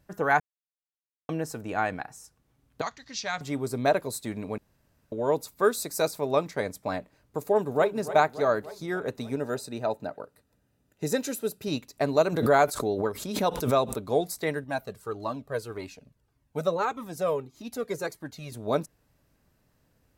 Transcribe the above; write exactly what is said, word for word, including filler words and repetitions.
thoracic alumnus of the I M S. Doctor Khashafji was a medical student when the world's first successful lung transplant performed right in his backyard here at the University Health Network. His interest was piqued and led him to grad school, where he helped develop the gold standard method for lung preservation. With a lab of his own, he took his expertise one